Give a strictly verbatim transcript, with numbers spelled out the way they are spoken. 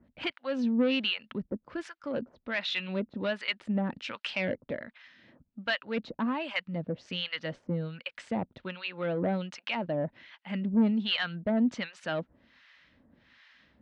It was radiant with the quizzical expression which was its natural character, but which I had never seen it assume except when we were alone together, and when he unbent himself.